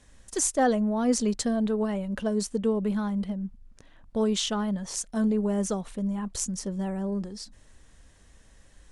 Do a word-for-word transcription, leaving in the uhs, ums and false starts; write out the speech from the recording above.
Mister Stelling wisely turned away and closed the door behind him. Boys' shyness only wears off in the absence of their elders.